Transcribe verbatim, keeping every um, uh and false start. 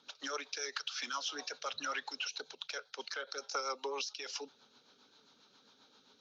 партньорите, като финансовите партньори, които ще подкрепят българския футбол.